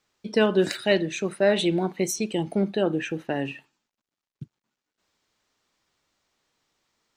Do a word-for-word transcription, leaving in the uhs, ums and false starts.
Un limiteur de frais de chauffage est moins précis qu'un compteur de chauffage.